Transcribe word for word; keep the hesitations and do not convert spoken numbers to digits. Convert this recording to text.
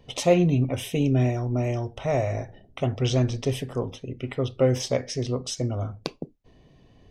Obtaining a female-male pair can present a difficulty because both sexes look similar.